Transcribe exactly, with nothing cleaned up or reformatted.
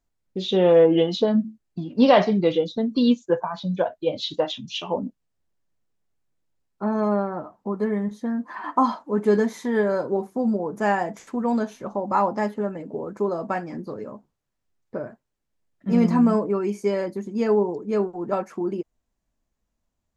就是人生，你你感觉你的人生第一次发生转变是在什么时候呢？呃，我的人生哦，我觉得是我父母在初中的时候把我带去了美国，住了半年左右。对，因为他们嗯有一些就是业务业务要处理。